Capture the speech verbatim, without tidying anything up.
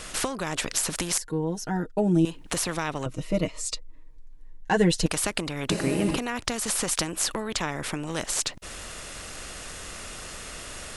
Full graduates of these schools are only the survival of the fittest. Others take a secondary degree and can act as assistants or retire from the list.